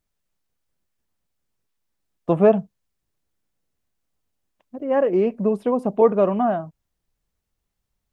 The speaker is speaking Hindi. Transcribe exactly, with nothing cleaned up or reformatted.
तो फिर अरे यार एक दूसरे को सपोर्ट करो ना।